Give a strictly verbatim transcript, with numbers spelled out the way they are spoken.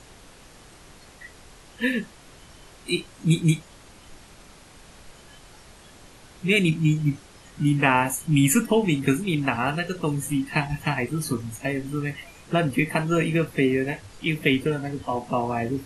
你你你，因为你你你你拿你是透明，可是你拿那个东西，它它还是存在的，是不是？那你去看这一个飞的那一个飞着的那个包包还是